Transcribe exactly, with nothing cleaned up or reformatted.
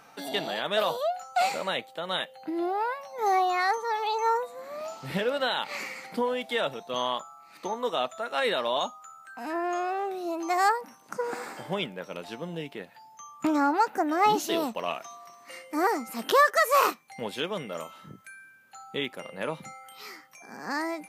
つけんのやめろ。汚い汚い。うん、おやすみなさい。寝るな。布団行けや、布団。布団のがあったかいだろ。うーん、めんどく。重いんだから自分で行け。重くないし。酔っ払い。うん、酒をこせ。もう十分だろ。いいから寝ろ。あー、